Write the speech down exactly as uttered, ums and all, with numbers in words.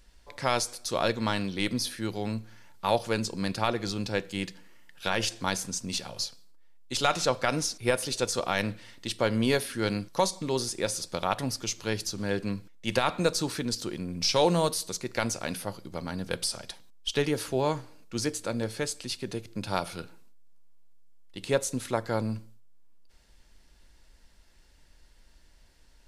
Podcast zur allgemeinen Lebensführung, auch wenn es um mentale Gesundheit geht, reicht meistens nicht aus. Ich lade dich auch ganz herzlich dazu ein, dich bei mir für ein kostenloses erstes Beratungsgespräch zu melden. Die Daten dazu findest du in den Shownotes. Das geht ganz einfach über meine Website. Stell dir vor, du sitzt an der festlich gedeckten Tafel. Die Kerzen flackern.